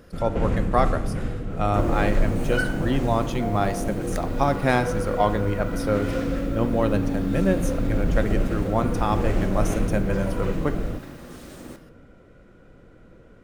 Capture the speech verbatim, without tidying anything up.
It's called Work in Progress. Um, I am just relaunching my Snippet Style podcast. These are all going to be episodes no more than ten minutes. I'm going to try to get through one topic in less than ten minutes really quickly.